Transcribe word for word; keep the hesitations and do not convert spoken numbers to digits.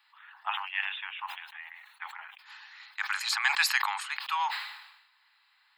las mujeres y los hombres de, de Ucrania. Y precisamente este conflicto